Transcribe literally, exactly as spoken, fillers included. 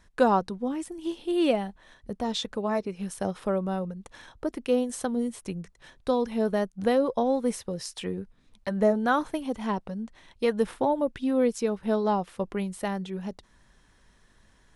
God, why isn't he here? Natasha quieted herself for a moment, but again some instinct told her that though all this was true, and though nothing had happened, yet the former purity of her love for Prince Andrew had